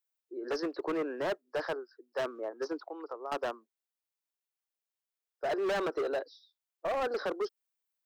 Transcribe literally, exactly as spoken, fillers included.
لازم تكون الناب دخل في الدم، يعني لازم تكون مطلعه دم. فقال لي لا ما تقلقش. اه قال لي خربوش